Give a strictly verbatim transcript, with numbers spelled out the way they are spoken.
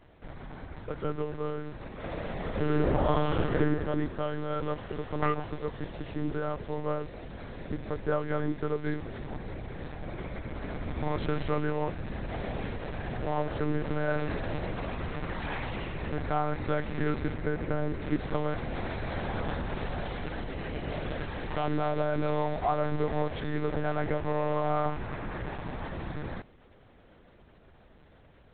Katadolman, רמיקאים האלה של החמל החזרתי שישים ביפו ואז מתפתח גלים תל אביב כמו שאפשר לראות וואו של מתנהל וכאן אצלק ביוטיוב בעצם להצטרף כאן מעלה אלו אלן ורוטשי בבניין הגבוה